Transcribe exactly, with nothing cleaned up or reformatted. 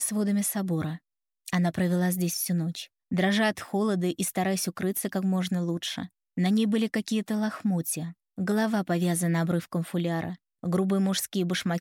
сводами собора. Она провела здесь всю ночь, дрожа от холода и стараясь укрыться как можно лучше. На ней были какие-то лохмотья, голова повязана обрывком фуляра, грубые мужские башмаки